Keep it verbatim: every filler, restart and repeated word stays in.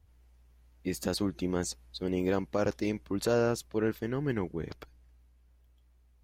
Estas últimas son en gran parte impulsadas por el fenómeno web.